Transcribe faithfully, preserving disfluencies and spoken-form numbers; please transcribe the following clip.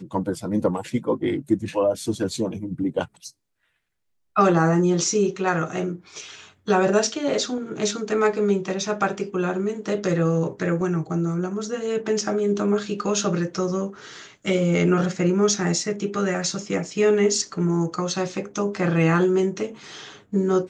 con pensamiento mágico? ¿Qué, qué tipo de asociaciones implica? Hola, Daniel. Sí, claro. em, La verdad es que es un, es un tema que me interesa particularmente, pero, pero bueno, cuando hablamos de pensamiento mágico, sobre todo eh, nos referimos a ese tipo de asociaciones como causa-efecto que realmente no